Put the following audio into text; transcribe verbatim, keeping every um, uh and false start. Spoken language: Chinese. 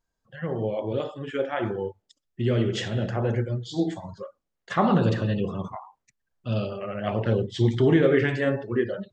但是我我的同学他有比较有钱的，他在这边租房子，他们那个条件就很好，呃，然后他有独独立的卫生间，独立的那个